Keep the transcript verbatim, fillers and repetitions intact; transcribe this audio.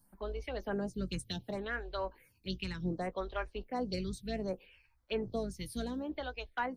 condición, eso no es lo que está frenando el que la Junta de Control Fiscal dé luz verde. Entonces, solamente lo que falta